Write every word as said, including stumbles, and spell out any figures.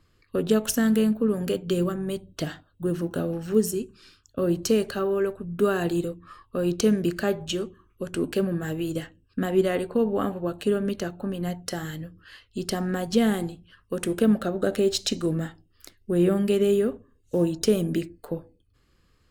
ojja kusanga enkulu ng'edda ewa Metta gwe vuga buvuzi, oyite e Kawoolo ku ddwaliro, oyite mu Bikajjo otuuke mu Mabira. Mabira aliko obuwanvu bwa kilomita kkumi na ttaano. Yita mu Majaani otuuke mu kabuga k'e Kitigoma, weeyongereyo oyite e Mbikko.